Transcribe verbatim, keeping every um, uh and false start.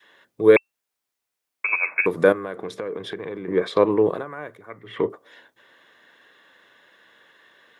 و في دمك ومستوى الأنسولين إيه اللي بيحصل له، أنا معاك لحد الصبح.